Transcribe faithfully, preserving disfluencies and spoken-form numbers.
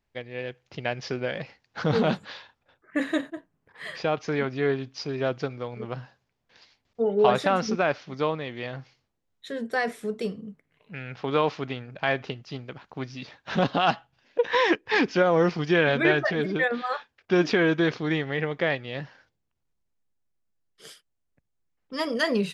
感觉挺难吃的哎。嗯，下次有机会去吃一下正宗的吧。我我好像是是挺在福州那边。是在福鼎。嗯，福州福鼎挨得挺近的吧？估计。虽然我是福建人，你不是本但确实，地人吗？对，确实对福鼎没什么概念。那你那你